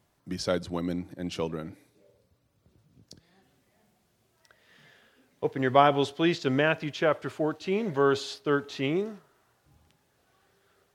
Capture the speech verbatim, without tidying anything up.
besides women and children. Open your Bibles, please, to Matthew chapter fourteen, verse thirteen.